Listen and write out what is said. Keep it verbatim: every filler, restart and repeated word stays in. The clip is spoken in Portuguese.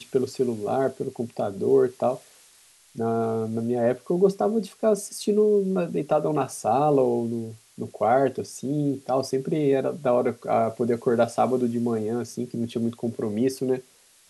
pelo celular, pelo computador e tal. Na, na minha época eu gostava de ficar assistindo na- deitado na sala ou no, no quarto, assim, e tal. Sempre era da hora a poder acordar sábado de manhã, assim, que não tinha muito compromisso, né?